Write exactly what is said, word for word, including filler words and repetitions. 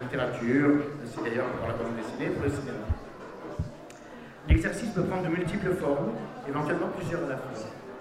La littérature, c'est d'ailleurs dans la bande dessinée, pour le cinéma. L'exercice peut prendre de multiples formes, éventuellement plusieurs à la fois.